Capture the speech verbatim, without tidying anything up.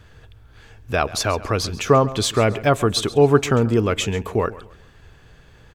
That was how President Trump described efforts to overturn the election in court.